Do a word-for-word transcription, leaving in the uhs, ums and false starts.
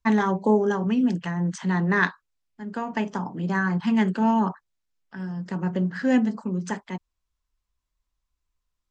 แต่เราโกเราไม่เหมือนกันฉะนั้นน่ะมันก็ไปต่อไม่ได้ถ้างั้นก็เอ่อกลับมาเป็นเพื่อนเป็นคนรู้จักกัน